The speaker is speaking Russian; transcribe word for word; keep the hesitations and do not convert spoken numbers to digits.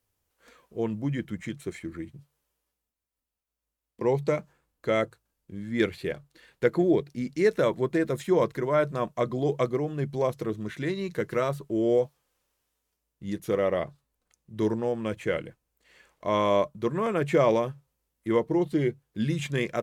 он будет учиться всю жизнь. Просто как версия. Так вот, и это, вот это все открывает нам огло, огромный пласт размышлений как раз о йецер ара, дурном начале. А, дурное начало и вопросы личной